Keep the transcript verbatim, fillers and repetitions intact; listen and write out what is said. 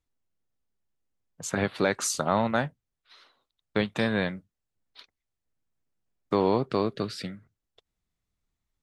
Essa reflexão, né? Tô entendendo. Tô, tô, tô sim.